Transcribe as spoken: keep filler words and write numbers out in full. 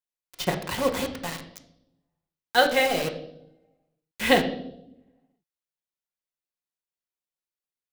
I like that. Okay.